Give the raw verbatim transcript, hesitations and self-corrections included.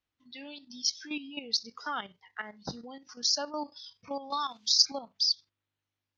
During these three years decline and he went through several prolonged slumps.